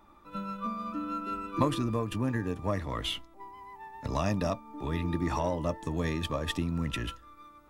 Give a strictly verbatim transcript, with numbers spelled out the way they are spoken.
Most of the boats wintered at Whitehorse and lined up, waiting to be hauled up the ways by steam winches.